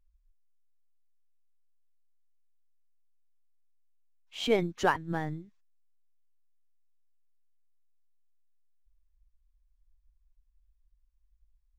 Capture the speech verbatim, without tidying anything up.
旋转门。